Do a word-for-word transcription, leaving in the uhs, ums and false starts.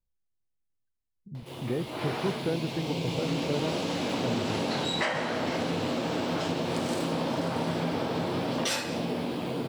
De hecho, justamente tengo pasajes para San Miguel.